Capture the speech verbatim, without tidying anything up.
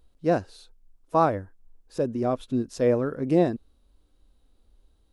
"Yes, fire," said the obstinate sailor again.